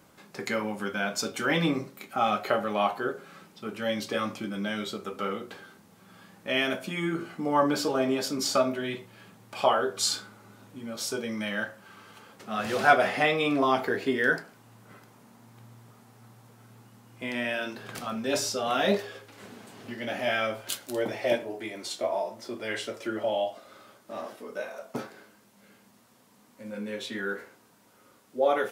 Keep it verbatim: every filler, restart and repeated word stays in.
to go over that. It's a draining uh, cover locker, so it drains down through the nose of the boat. And a few more miscellaneous and sundry parts, you know, sitting there. Uh, you'll have a hanging locker here. And on this side, you're going to have where the head will be installed. So there's the through hull uh, for that. And then there's your water